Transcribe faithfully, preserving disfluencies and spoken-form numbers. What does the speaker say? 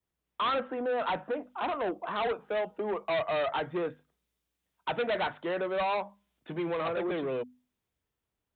honestly, man, I think I don't know how it fell through, or, or I just I think I got scared of it all. To be one hundred, with you. Really